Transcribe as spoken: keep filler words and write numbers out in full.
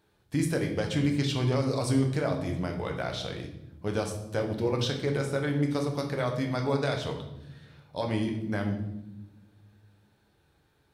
Tisztelik, becsülik, és hogy az, az ő kreatív megoldásai. Hogy azt te utólag se kérdezted, hogy mik azok a kreatív megoldások? Ami nem